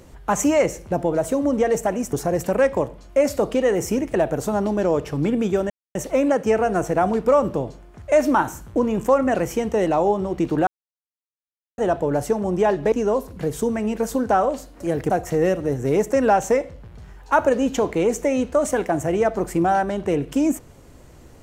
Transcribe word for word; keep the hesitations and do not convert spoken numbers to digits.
Así es, la población mundial está lista para usar este récord. Esto quiere decir que la persona número ocho mil millones en la Tierra nacerá muy pronto. Es más, un informe reciente de la ONU titulado de la población mundial veintidós, resumen y resultados, y al que acceder desde este enlace, ha predicho que este hito se alcanzaría aproximadamente el quince